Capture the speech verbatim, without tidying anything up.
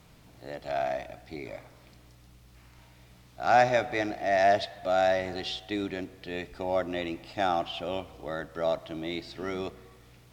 that I appear. I have been asked by the Student uh, Coordinating Council, word brought to me through